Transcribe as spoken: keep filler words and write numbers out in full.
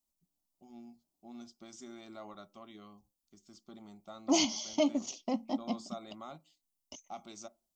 un, una especie de laboratorio que está experimentando y de repente todo sale mal, a pesar